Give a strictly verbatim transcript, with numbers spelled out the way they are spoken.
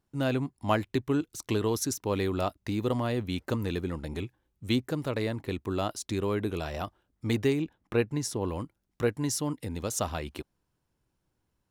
എന്നിരുന്നാലും, multiple sclerosis പോലെയുള്ള തീവ്രമായ വീക്കം നിലവിലുണ്ടെങ്കിൽ, വീക്കം തടയാൻ കെൽപ്പുള്ള സ്റ്റിറോയിഡുകളായ മിഥൈൽ പ്രെഡ്നിസോലോൺ, പ്രെഡ്നിസോൺ എന്നിവ സഹായിക്കും.